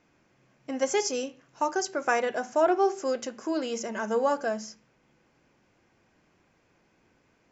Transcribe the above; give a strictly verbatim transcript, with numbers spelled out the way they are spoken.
In the city, hawkers provided affordable food to coolies and other workers.